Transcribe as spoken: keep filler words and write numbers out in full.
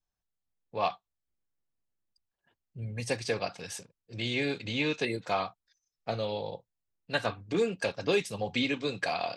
は、めちゃくちゃ良かったです。理由理由というか、あの、なんか文化がドイツのもうビール文化